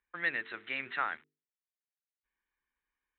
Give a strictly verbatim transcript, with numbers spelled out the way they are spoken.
minutes of game time.